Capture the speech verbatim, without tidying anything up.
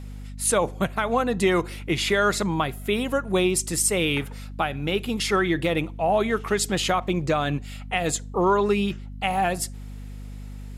So what I want to do is share some of my favorite ways to save by making sure you're getting all your Christmas shopping done as early as